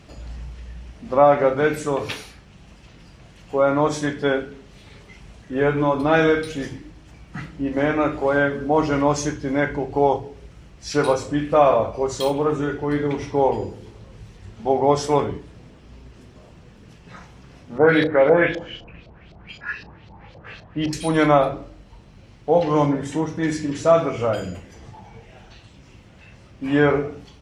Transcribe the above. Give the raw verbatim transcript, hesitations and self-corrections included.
Draga deco, koja nosite jedno od najlepših imena koje može nositi neko ko se vaspitava, ko se obrazuje, ko ide u školu, bogoslovi. Velika reč, ispunjena ogromnim suštinskim sadržajem, jer